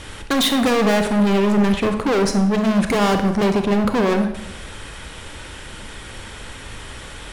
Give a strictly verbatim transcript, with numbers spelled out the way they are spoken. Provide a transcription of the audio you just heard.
I shall go there from here as a matter of course, and relieve guard with Lady Glencora.